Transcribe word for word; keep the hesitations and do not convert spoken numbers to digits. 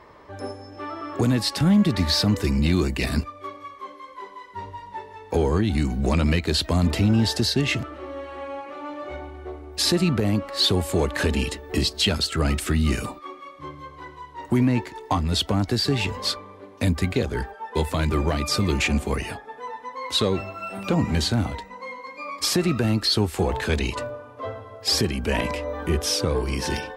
When it's time to do something new again, or you want to make a spontaneous decision, Citibank Sofort Kredit is just right for you. We make on-the-spot decisions, and together we'll find the right solution for you. So don't miss out. Citibank Sofort Kredit. Citibank. It's so easy.